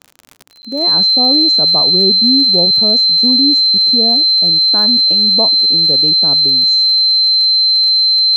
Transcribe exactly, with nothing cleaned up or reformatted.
There are stories about Wiebe Wolters, Jules Itier and Tan Eng Bock in the database.